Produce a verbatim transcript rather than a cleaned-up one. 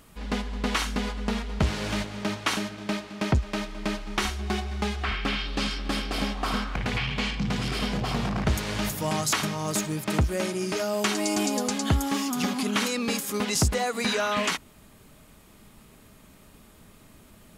Fast cars with the radio, radio on. You can hear me through the stereo.